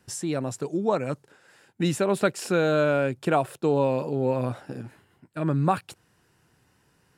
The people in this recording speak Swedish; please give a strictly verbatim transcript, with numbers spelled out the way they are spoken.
senaste året. Visar någon slags eh, kraft och, och ja, men makt